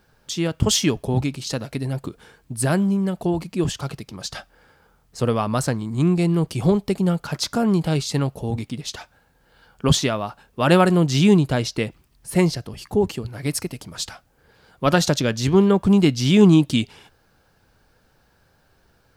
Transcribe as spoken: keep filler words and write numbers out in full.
地や都市を攻撃しただけでなく、残忍な攻撃を仕掛けてきました。それはまさに人間の基本的な価値観に対しての攻撃でした。ロシアは我々の自由に対して戦車と飛行機を投げつけてきました。私たちが自分の国で自由に生き、